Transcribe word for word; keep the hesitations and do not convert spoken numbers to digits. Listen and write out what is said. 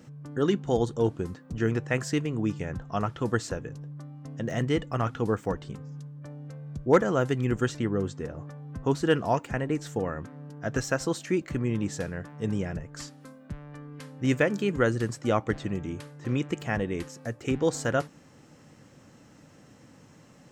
Early polls opened during the Thanksgiving weekend on October seventh and ended on October fourteenth. Ward eleven University Rosedale hosted an all-candidates forum at the Cecil Street Community Center in the Annex. The event gave residents the opportunity to meet the candidates at tables set up